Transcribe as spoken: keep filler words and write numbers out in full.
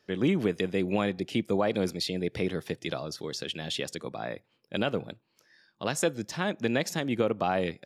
believe with it, they wanted to keep the white noise machine. They paid her fifty dollars for it, so now she has to go buy another one. Well, I said the time, the next time you go to buy